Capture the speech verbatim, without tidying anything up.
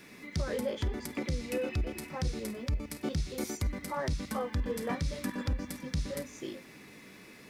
For elections to the European Parliament, it is part of the London constituency.